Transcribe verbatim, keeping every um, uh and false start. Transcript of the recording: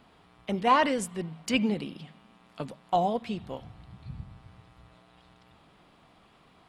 And that is the dignity of all people.